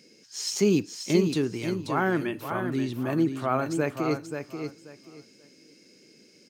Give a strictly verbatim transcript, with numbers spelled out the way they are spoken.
seep into the environment from these many products that get